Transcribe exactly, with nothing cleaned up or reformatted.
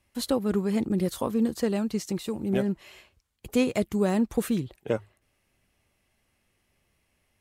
Forstå, hvor du vil hen, men jeg tror, vi er nødt til at lave en distinktion imellem ja. det, at du er en profil. Ja.